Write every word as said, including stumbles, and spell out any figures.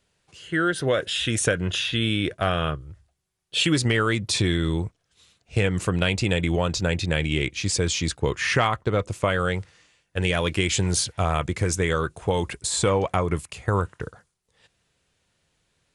here's what she said. And she, um, she was married to him from nineteen ninety-one to nineteen ninety-eight. She says she's, quote, shocked about the firing and the allegations uh, because they are, quote, so out of character.